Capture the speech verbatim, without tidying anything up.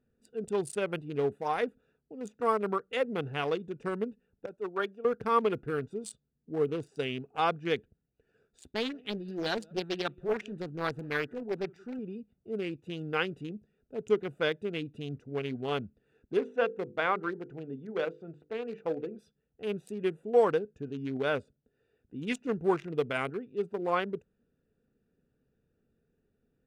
until seventeen oh five, when astronomer Edmund Halley determined that the regular comet appearances were the same object. Spain and the U S divvied up portions of North America with a treaty in eighteen nineteen that took effect in eighteen twenty-one. This set the boundary between the U S and Spanish holdings and ceded Florida to the U S. The eastern portion of the boundary is the line between